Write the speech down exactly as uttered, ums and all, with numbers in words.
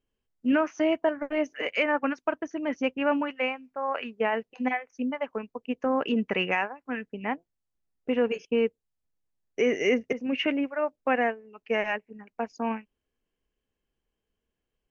No sé, tal vez eh, en algunas partes se me decía que iba muy lento y ya al final sí me dejó un poquito intrigada con el final, pero dije, es, es, es mucho libro para lo que al final pasó.